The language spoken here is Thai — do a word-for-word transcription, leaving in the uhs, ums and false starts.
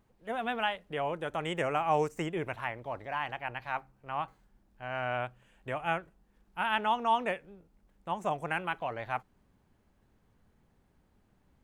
ไม่เป็นไรเดี๋ยวเดี๋ยวตอนนี้เดี๋ยวเราเอาซีนอื่นมาถ่ายกันก่อนก็ได้แล้วกันนะครับเนาะเออเดี๋ยวเอาอ่าน้องน้องเดี๋ยวน้องสองคนนั้นมาก่อนเลยครับ